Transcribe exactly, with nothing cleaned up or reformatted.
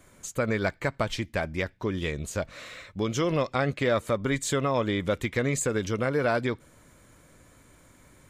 sta nella capacità di accoglienza. Buongiorno anche a Fabrizio Noli, vaticanista del Giornale Radio.